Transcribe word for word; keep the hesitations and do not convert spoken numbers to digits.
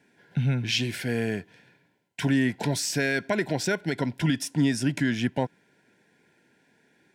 Mm-hmm. J'ai fait tous les concepts, pas les concepts, mais comme tous les petites niaiseries que j'ai pensé.